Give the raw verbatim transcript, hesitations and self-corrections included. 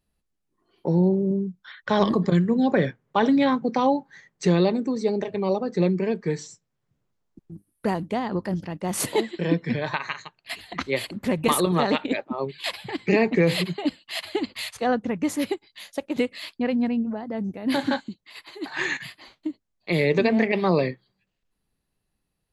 Oh, kalau ke Hmm? Bandung apa ya? Paling yang aku tahu jalan itu yang terkenal apa? Jalan Bragas. Braga, bukan Bragas. Oh, Braga. Ya, Bragas maklum lah Kak, nggak kali. tahu. Braga. Kalau Bragas sakit nyeri-nyeri badan kan. Eh, itu kan Iya. terkenal ya.